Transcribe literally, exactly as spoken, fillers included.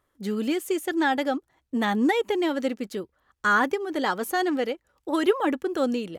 Julius Caesar നാടകം നന്നായി തന്നെ അവതരിപ്പിച്ചു. ആദ്യം മുതൽ അവസാനം വരെ ഒരു മടുപ്പും തോന്നിയില്ല.